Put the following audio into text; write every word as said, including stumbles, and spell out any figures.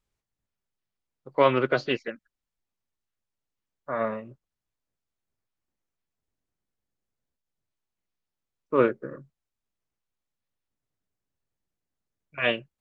そこは難しいですよね。はい。そうですね。はい。